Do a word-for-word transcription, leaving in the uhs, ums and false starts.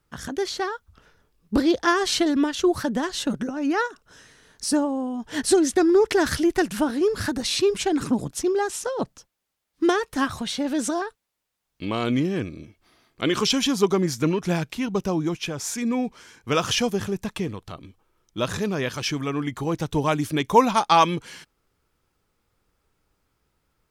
החדשה, בריאה של משהו חדש שעוד לא היה. זו, זו הזדמנות להחליט על דברים חדשים שאנחנו רוצים לעשות. מה אתה חושב, עזרא? מעניין. אני חושב שזו גם הזדמנות להכיר בטעויות שעשינו ולחשוב איך לתקן אותם. לכן היה חשוב לנו לקרוא את התורה לפני כל העם